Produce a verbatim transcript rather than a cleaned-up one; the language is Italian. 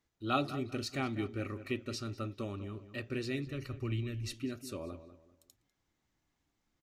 L'altro interscambio per Rocchetta Sant'Antonio è presente al capolinea di Spinazzola.